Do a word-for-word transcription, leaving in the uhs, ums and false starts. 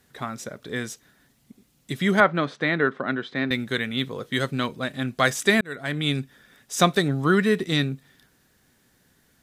concept is if you have no standard for understanding good and evil, if you have no, and by standard, I mean something rooted in